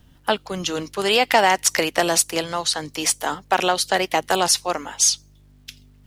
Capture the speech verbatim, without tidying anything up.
El conjunt podria quedar adscrit a l'estil noucentista per l'austeritat de les formes.